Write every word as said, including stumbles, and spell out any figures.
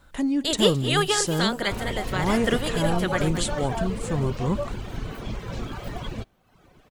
Can you tell me, sir, why the cow drinks water from a brook?